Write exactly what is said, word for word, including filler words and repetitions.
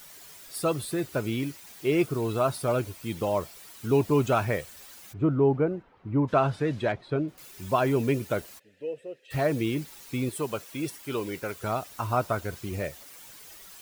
سب سے طویل ایک روزہ سڑک کی دوڑ لوٹوجا ہے جو لوگن، یوٹاہ سے جیکسن، وائیومنگ تک دو سو چھ میل تین سو بتیس کلومیٹر کا احاطہ کرتی ہے۔